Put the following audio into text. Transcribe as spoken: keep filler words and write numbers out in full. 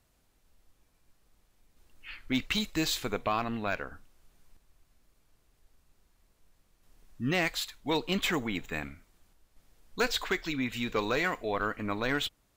Repeat this for the bottom letter. Next, we'll interweave them. Let's quickly review the layer order in the layers